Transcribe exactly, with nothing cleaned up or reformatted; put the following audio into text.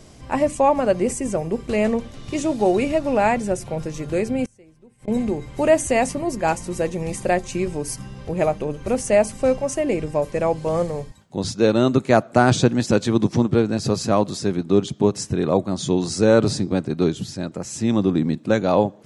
A reforma da decisão do Pleno, que julgou irregulares as contas de dois mil e seis do fundo por excesso nos gastos administrativos. O relator do processo foi o conselheiro Walter Albano. Considerando que a taxa administrativa do Fundo de Previdência Social dos servidores de Porto Estrela alcançou zero vírgula cinquenta e dois por cento acima do limite legal,